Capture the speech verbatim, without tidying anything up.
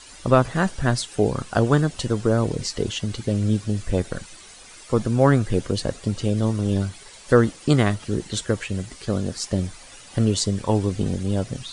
About half past four, I went up to the railway station to get an evening paper, for the morning papers had contained only a very inaccurate description of the killing of Sten, Henderson, Ogilvy, and the others.